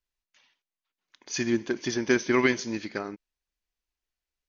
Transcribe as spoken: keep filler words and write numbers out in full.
Si, diventa- ti sentiresti proprio insignificante.